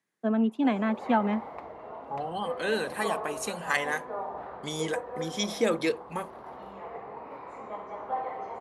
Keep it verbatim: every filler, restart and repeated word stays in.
เออ มันมีที่ไหนน่าเที่ยวไหม? อ๋อ เออ ถ้าอยากไปเซี่ยงไฮ้นะ มี ล มีที่เที่ยวเยอะมาก